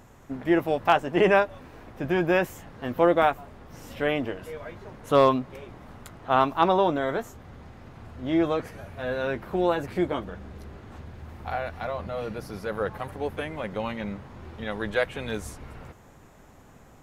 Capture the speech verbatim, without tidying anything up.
beautiful Pasadena to do this and photograph strangers. So um, I'm a little nervous. You look uh, cool as a cucumber. I, I don't know that this is ever a comfortable thing, like going and, you know, rejection is